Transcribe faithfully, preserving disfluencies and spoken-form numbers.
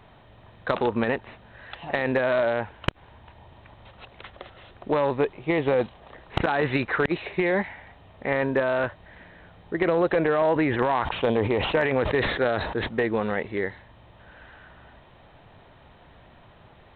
couple of minutes. And, uh, well, the, here's a Sizey Creek here, and uh, we're going to look under all these rocks under here, starting with this, uh, this big one right here.